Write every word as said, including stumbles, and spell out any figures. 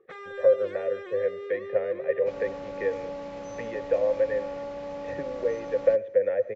His partner matters to him big time. I don't think he can be a dominant two-way defenseman. I think